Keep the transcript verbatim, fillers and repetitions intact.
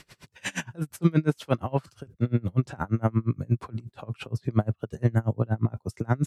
Also zumindest von Auftritten, unter anderem in Polit-Talkshows wie Maybrit Illner oder Markus Lanz.